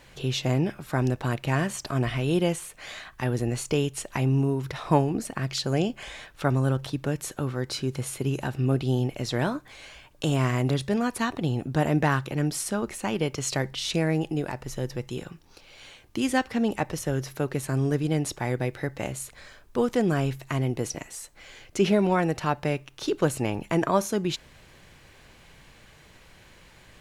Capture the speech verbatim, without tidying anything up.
from the podcast on a hiatus. I was in the States. I moved homes, actually, from a little kibbutz over to the city of Modi'in, Israel. And there's been lots happening, but I'm back and I'm so excited to start sharing new episodes with you. These upcoming episodes focus on living inspired by purpose, both in life and in business. To hear more on the topic, keep listening and also be